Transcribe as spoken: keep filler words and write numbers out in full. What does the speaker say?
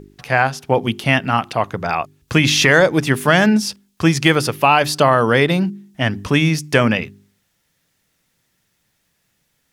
podcast, What We Can't Not Talk About. Please share it with your friends. Please give us a five-star rating, and please donate.